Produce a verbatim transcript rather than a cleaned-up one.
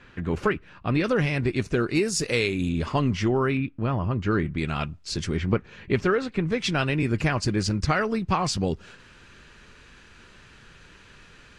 go free. On the other hand, if there is a hung jury, well, a hung jury would be an odd situation, but if there is a conviction on any of the counts, it is entirely possible